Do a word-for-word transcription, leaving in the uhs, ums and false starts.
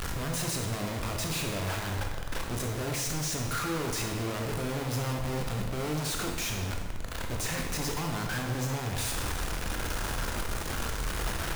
Francis of Rome in particular had, with a baseness and cruelty beyond all example and all description, attacked his honour and his life.